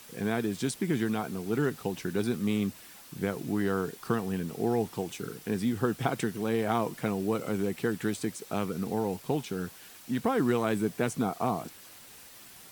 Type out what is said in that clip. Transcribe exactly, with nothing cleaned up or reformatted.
And that is, just because you're not in a literate culture doesn't mean that we are currently in an oral culture. And as you heard Patrick lay out kind of what are the characteristics of an oral culture, you probably realize that that's not us.